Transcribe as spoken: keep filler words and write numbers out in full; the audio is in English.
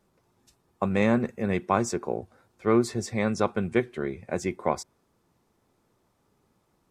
A man in a bicycle throws his hands up in victory as he crosses.